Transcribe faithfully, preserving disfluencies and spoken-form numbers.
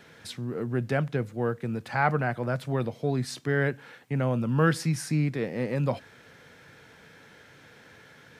This redemptive work in the tabernacle, that's where the Holy Spirit, you know, and the mercy seat and the